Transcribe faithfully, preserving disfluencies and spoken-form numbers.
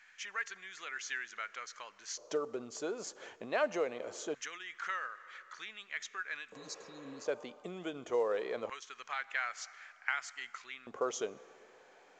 She writes a newsletter series about dust called Disturbances. And now joining us, Jolie Kerr, cleaning expert and advanced columnist at The Inventory and the host of the podcast, Ask a Clean Person.